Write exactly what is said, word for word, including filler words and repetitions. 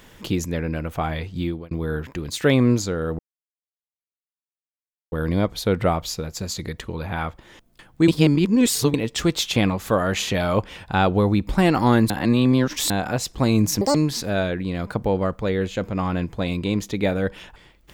keys in there to notify you when we're doing streams or where a new episode drops. So that's just a good tool to have. We became a new slogan, a Twitch channel for our show, uh, where we plan on uh, us playing some games, uh, you know, a couple of our players jumping on and playing games together.